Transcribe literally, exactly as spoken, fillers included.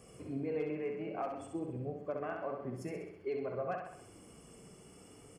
email ID रहती है, आप इसको रिमूव करना और फिर से एक मरतबा